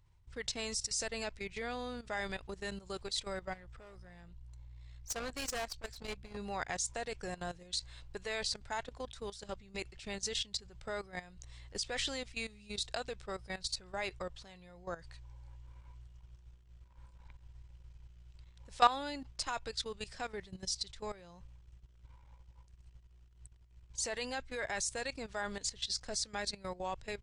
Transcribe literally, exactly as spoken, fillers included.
pertains to setting up your general environment within the Liquid Storybinder program. Some of these aspects may be more aesthetic than others, but there are some practical tools to help you make the transition to the program, especially if you've used other programs to write or plan your work. The following topics will be covered in this tutorial. Setting up your aesthetic environment, such as customizing your wallpaper